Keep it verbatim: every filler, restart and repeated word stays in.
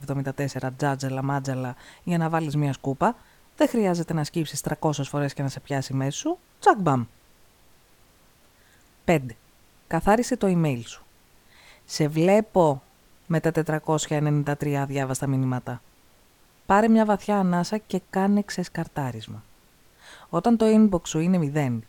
εβδομήντα τέσσερα τζάτζελα μάτζελα για να βάλεις μία σκούπα. Δεν χρειάζεται να σκύψεις τριακόσιες φορές και να σε πιάσει μέση σου. Τσακ μπαμ. πέντε. Καθάρισε το email σου. Σε βλέπω με τα τετρακόσια ενενήντα τρία αδιάβαστα μηνύματα. Πάρε μια βαθιά ανάσα και κάνε ξεσκαρτάρισμα. Όταν το inbox σου είναι μηδέν